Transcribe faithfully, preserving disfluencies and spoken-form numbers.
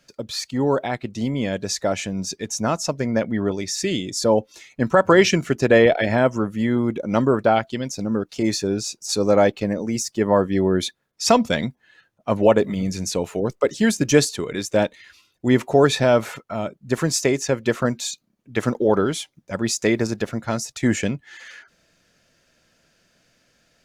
obscure academia discussions, it's not something that we really see. So in preparation for today, I have reviewed a number of documents, a number of cases, so that I can at least give our viewers something of what it means and so forth. But here's the gist to it, is that we, of course, have uh, different states have different different orders. Every state has a different constitution.